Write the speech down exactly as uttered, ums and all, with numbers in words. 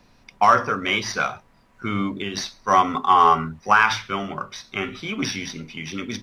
Arthur Mesa, who is from um, Flash Filmworks, and he was using Fusion. It was